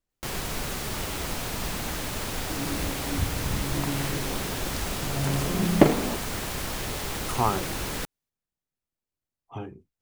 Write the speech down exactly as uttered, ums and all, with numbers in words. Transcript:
はい。はい。